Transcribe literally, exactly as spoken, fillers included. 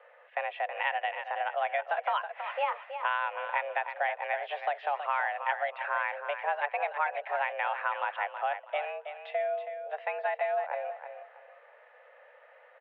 finish it and edit it and send it out. Like, it's, it's a lot. Yeah, yeah. Um, and that's great. And it was just, like, so hard every time. Because I think in part because I know how much I put into the things I do. And, and